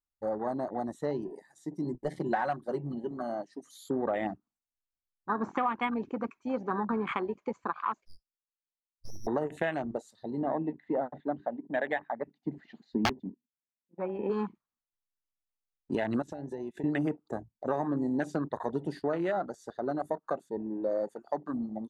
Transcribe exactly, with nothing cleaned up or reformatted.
وانا وانا سايق حسيت اني داخل لعالم غريب من غير ما اشوف الصورة يعني. اه بس اوعى تعمل كده كتير، ده ممكن يخليك تسرح اصلا. والله فعلا، بس خليني اقول لك في افلام خلتني اراجع حاجات كتير في شخصيتي. زي ايه؟ يعني مثلا زي فيلم هيبتا، رغم ان الناس انتقدته شوية بس خلاني افكر في ال- في الحب من